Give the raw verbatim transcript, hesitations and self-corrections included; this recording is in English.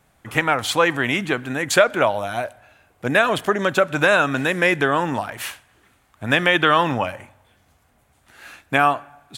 They came out of slavery in Egypt and they accepted all that. But now it's pretty much up to them, and they made their own life. And they made their own way. Now,